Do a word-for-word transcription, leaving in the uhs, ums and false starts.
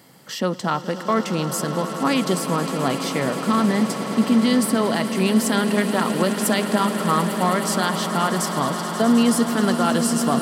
show topic, or dream symbol, or you just want to like, share, or comment, you can do so at dreamsounder dot wixsite dot com forward slash goddess vault. The music from the Goddess Vault